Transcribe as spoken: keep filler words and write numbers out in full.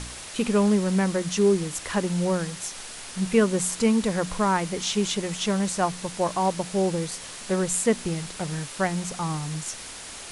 She could only remember Julia's cutting words and feel the sting to her pride that she should have shown herself before all beholders the recipient of her friend's alms.